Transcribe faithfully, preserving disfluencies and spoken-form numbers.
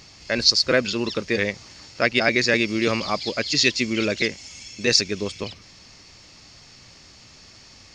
And subscribe ज़रूर करते रहें ताकि आगे से आगे वीडियो हम आपको अच्छी से अच्छी वीडियो लाके दे सके दोस्तों।